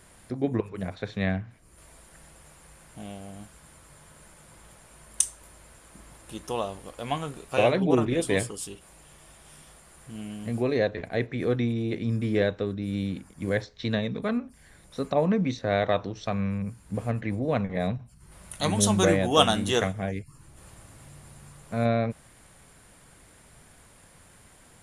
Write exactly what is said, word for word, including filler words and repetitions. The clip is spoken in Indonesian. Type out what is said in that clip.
Itu gue belum punya aksesnya. Hmm. Gitulah. Emang kayak soalnya gue lihat ya. Sih. Hmm. Yang gue lihat ya, I P O di India atau di U S Cina itu kan setahunnya bisa ratusan bahkan ribuan kan. Emang sampai ribuan anjir. Shanghai. Uh,